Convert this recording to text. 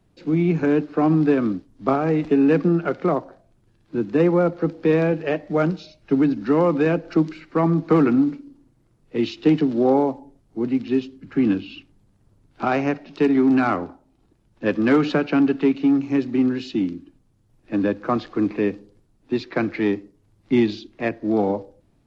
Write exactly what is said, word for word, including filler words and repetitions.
We heard from them by eleven o'clock that they were prepared at once to withdraw their troops from Poland. A state of war would exist between us. I have to tell you now that no such undertaking has been received, and that consequently this country is at war